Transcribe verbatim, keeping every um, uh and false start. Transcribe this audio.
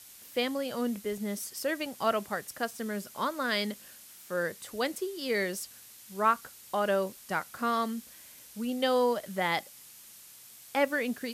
family-owned business serving auto parts customers online for twenty years, rock auto dot com. We know that ever-increasing